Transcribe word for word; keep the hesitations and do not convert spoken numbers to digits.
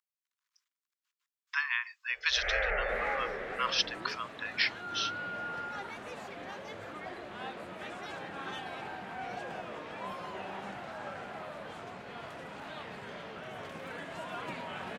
There, they visited a number of monastic foundations.